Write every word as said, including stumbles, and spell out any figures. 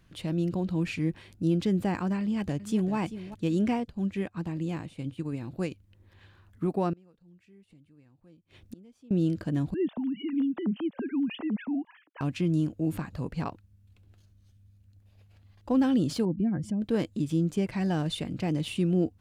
全民公投时，您正在澳大利亚的境外，也应该通知澳大利亚选举委员会。如果没有通知选举委员会，您的姓名可能会从选民登记册中删除，导致您无法投票。工党领袖比尔·肖顿已经揭开了选战的序幕。